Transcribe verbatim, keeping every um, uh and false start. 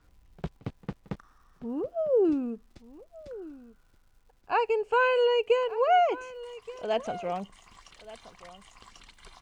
Ooh. I can finally get wet. Oh, that sounds wrong. Oh, that sounds wrong.